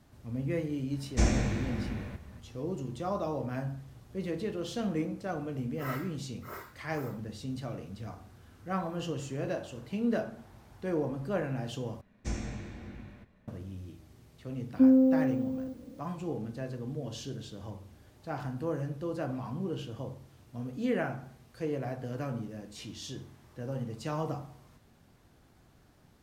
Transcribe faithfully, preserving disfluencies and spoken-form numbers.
我们愿意一起来到主面前，求主教导我们，并且借着圣灵在我们里面来运行，开我们的心窍灵窍，让我们所学的所听的对我们个人来说的意义。求你带带领我们，帮助我们在这个末世的时候，在很多人都在忙碌的时候，我们依然可以来得到你的启示，得到你的教导，